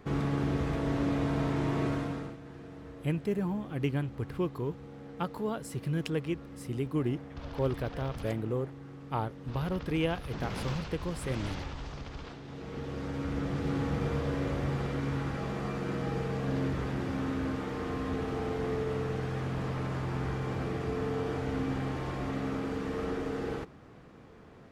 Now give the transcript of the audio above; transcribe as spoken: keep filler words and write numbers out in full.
ᱮᱱᱛᱮᱨᱮᱦᱚᱸ ᱟᱹᱰᱤᱜᱟᱱ ᱯᱟᱹᱴᱷᱩᱣᱟᱹ ᱠᱚ ᱟᱠᱚᱣᱟᱜ ᱥᱤᱠᱷᱱᱟᱹᱛ ᱞᱟᱹᱜᱤᱫ ᱥᱤᱞᱤᱜᱩᱲᱤ, ᱠᱳᱞᱠᱟᱛᱟ, ᱵᱮᱝᱜᱟᱞᱳᱨ ᱟᱨ ᱵᱷᱟᱨᱚᱛ ᱨᱮᱭᱟᱜ ᱮᱴᱟᱜ ᱥᱚᱦᱚᱨ ᱛᱮᱠᱚ ᱥᱮᱱ ᱞᱮᱱᱟ ᱾